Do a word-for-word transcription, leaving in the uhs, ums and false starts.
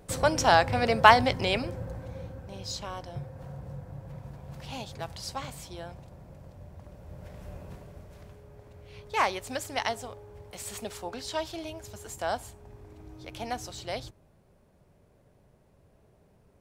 Runter. Können wir den Ball mitnehmen? Nee, schade. Okay, ich glaube, das war's hier. Ja, jetzt müssen wir also... Ist das eine Vogelscheuche links? Was ist das? Ich erkenne das so schlecht.